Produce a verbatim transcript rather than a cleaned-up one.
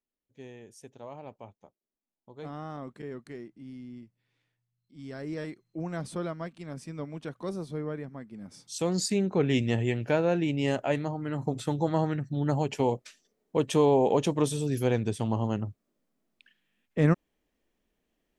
que se trabaja la pasta. ¿Ok? Ah, ok, ok. ¿Y, y ahí hay una sola máquina haciendo muchas cosas o hay varias máquinas? Son cinco líneas y en cada línea hay más o menos, como- son como más o menos como unas ocho, ocho, ocho procesos diferentes, son más o menos. En